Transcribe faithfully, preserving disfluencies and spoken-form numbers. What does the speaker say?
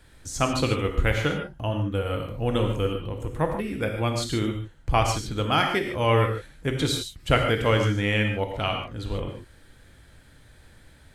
some sort of a pressure on the owner of the of the property that wants to pass it to the market, or they've just chucked their toys in the air and walked out as well?